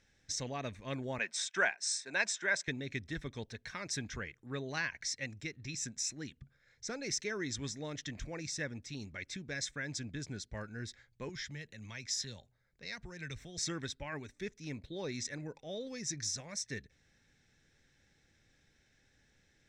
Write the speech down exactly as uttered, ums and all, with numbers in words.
a lot of unwanted stress, and that stress can make it difficult to concentrate, relax, and get decent sleep. Sunday Scaries was launched in twenty seventeen by two best friends and business partners, Bo Schmidt and Mike Sill. They operated a full-service bar with fifty employees and were always exhausted.